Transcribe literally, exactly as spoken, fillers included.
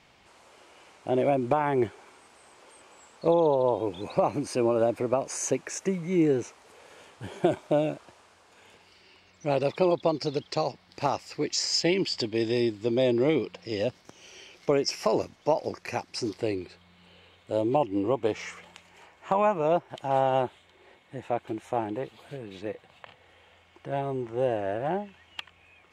and it went bang. Oh, I haven't seen one of them for about sixty years. Right, I've come up onto the top path, which seems to be the, the main route here, but it's full of bottle caps and things, uh, modern rubbish. However, uh, if I can find it, where is it? Down there.